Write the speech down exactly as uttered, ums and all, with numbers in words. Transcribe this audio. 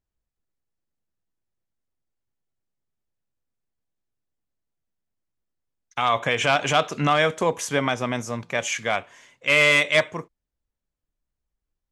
Ah, ok, já, já, t- não, eu estou a perceber mais ou menos onde queres chegar. É, é porque